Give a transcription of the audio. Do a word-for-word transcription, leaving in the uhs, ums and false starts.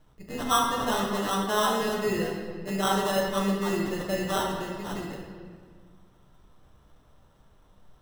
Bütün hafta sanatın Antalya yoluyla ve galiba tanrı sayısı sayılar